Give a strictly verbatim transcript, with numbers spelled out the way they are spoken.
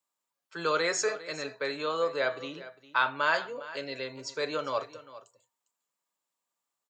Florecen en el periodo de abril a mayo en el hemisferio norte.